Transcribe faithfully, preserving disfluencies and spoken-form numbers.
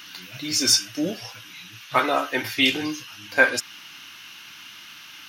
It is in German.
Dieses Buch Anna empfehlen, da es